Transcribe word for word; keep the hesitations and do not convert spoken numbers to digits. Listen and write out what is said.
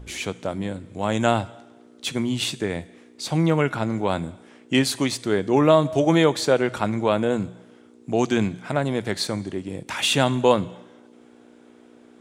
주셨다면 Why not? 지금 이 시대에 성령을 간구하는 예수 그리스도의 놀라운 복음의 역사를 간구하는 모든 하나님의 백성들에게 다시 한번